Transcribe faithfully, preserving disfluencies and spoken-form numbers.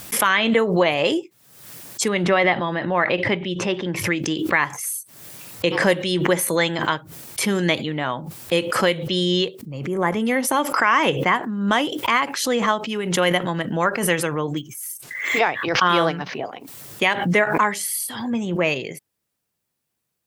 find a way to enjoy that moment more. It could be taking three deep breaths. It could be whistling a tune that you know. It could be maybe letting yourself cry. That might actually help you enjoy that moment more because there's a release. Yeah, you're feeling um, the feeling. Yep. There are so many ways.